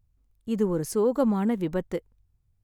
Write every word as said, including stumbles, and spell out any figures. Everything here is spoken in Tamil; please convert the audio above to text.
இது ஒரு சோகமான விபத்து.